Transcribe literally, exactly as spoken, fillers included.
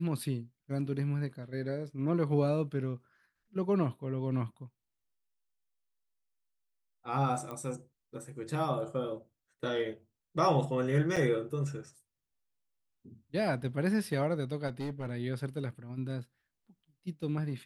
Turismo sí, Gran Turismo es de carreras. No lo he jugado, pero lo conozco, lo conozco. Ah, o sea, lo has escuchado el juego. Está bien. Vamos, con el nivel medio, entonces. Ya, ¿te parece si ahora te toca a ti para yo hacerte las preguntas un poquitito más difíciles?